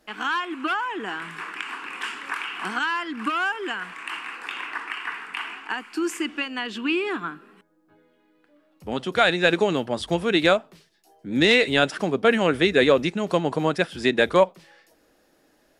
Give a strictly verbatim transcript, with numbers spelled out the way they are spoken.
Ras-le-bol, ras-le-bol à tous ces peines à jouir. Bon, en tout cas, Anne Hidalgo, on en pense qu'on veut, les gars. Mais il y a un truc qu'on ne peut pas lui enlever. D'ailleurs, dites-nous comme en commentaire si vous êtes d'accord.